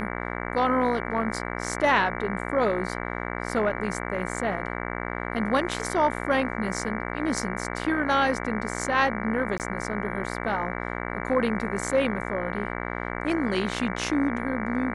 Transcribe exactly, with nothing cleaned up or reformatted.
Goneril at once stabbed and froze, so at least they said. And when she saw frankness and innocence tyrannized into sad nervousness under her spell, according to the same authority, inly she chewed her blue